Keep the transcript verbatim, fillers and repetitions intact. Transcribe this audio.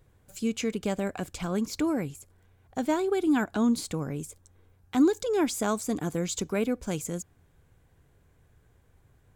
future together of telling stories, evaluating our own stories, and lifting ourselves and others to greater places